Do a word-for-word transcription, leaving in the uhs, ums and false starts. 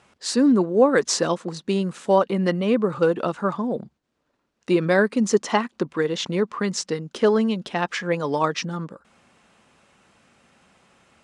Soon the war itself was being fought in the neighborhood of her home. The Americans attacked the British near Princeton, killing and capturing a large number.